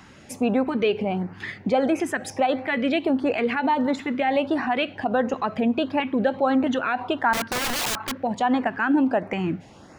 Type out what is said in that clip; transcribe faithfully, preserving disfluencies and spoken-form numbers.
इस वीडियो को देख रहे हैं जल्दी से सब्सक्राइब कर दीजिए, क्योंकि इलाहाबाद विश्वविद्यालय की हर एक खबर जो ऑथेंटिक है, टू द पॉइंट है, जो आपके काम की है, वो आप तक पहुँचाने का काम हम करते हैं।